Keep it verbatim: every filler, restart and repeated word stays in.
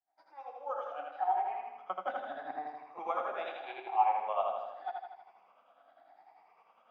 They're the worst, I'm telling you. Whoever they hate, I love.